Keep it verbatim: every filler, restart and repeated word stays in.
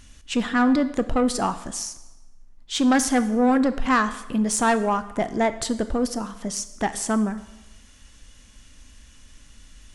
She hounded the post office. She must have worn a path in the sidewalk that led to the post office that summer.